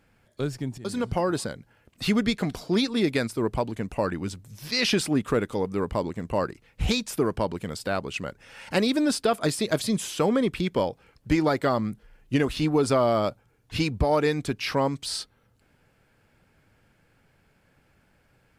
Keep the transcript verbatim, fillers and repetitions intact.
Let's continue. Wasn't a partisan. He would be completely against the Republican Party, was viciously critical of the Republican Party, hates the Republican establishment. And even the stuff I see, I've seen so many people be like, um, you know, he was, uh, he bought into Trump's